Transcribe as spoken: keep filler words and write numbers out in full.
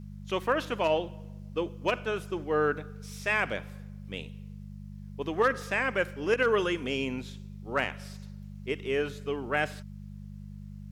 So first of all, the, what does the word Sabbath mean? Well, the word Sabbath literally means rest. It is the rest